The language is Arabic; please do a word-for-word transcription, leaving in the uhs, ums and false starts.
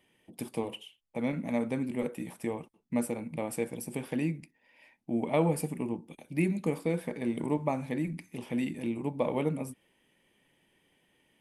وبتختار. تمام، انا قدامي دلوقتي اختيار، مثلا لو هسافر اسافر الخليج و- او هسافر اوروبا. ليه ممكن اختار الخ- اوروبا عن الخليج؟ الخليج اوروبا اولا قصدي.